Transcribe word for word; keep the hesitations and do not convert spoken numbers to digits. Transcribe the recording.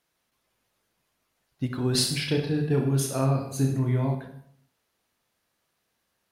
Die größten Städte der U S A sind New York